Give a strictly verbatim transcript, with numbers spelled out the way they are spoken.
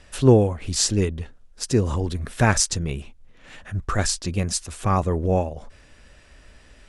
floor he slid, still holding fast to me, and pressed against the farther wall.